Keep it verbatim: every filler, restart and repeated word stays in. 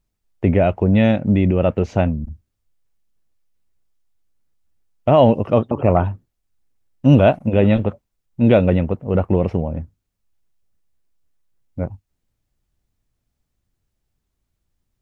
Tiga akunnya di dua ratusan. Oh, oke oke oke lah. Enggak, enggak nyangkut. Enggak, enggak nyangkut. Udah keluar semuanya. Enggak.